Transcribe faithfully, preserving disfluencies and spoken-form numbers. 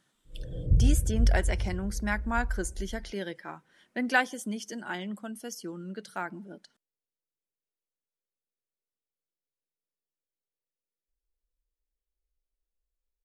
Dies dient als Erkennungsmerkmal christlicher Kleriker, wenngleich es nicht in allen Konfessionen getragen wird.